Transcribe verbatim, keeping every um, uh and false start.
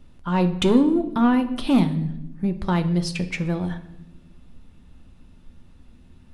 "I do, I can," replied Mister Travilla.